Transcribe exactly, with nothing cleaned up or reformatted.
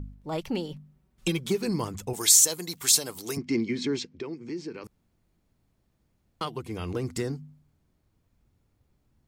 Like me. In a given month, over seventy percent of LinkedIn users don't visit other... Not looking on LinkedIn?